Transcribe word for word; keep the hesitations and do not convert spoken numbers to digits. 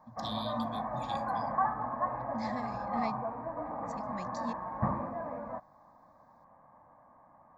Guine, meu boneco. Ai, ai, não sei como é que é.